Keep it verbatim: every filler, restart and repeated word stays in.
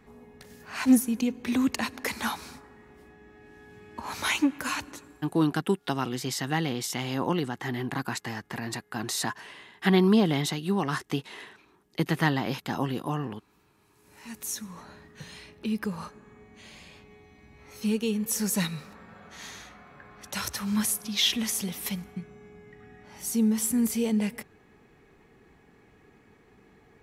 Haben sie dir Blut abgenommen? Oh mein Gott. Kuinka tuttavallisissa väleissä he olivat hänen rakastajattarensa kanssa. Hänen mieleensä juolahti, että tällä ehkä oli ollut. Hör zu, Hugo. Wir gehen zusammen. Doch du musst die Schlüssel finden. Sie müssen sie in der...